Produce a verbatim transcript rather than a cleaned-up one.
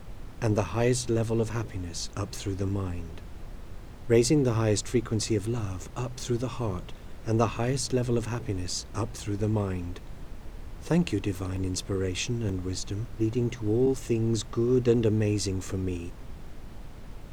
and the highest level of happiness up through the mind, raising the highest frequency of love up through the heart and the highest level of happiness up through the mind. Thank you, divine inspiration and wisdom, leading to all things good and amazing for me.